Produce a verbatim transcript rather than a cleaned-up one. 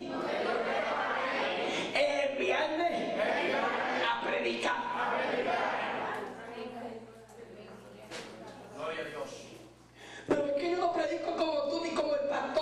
Es el viernes a predicar. Gloria a Dios. Pero es que yo no predico como tú ni como el pastor.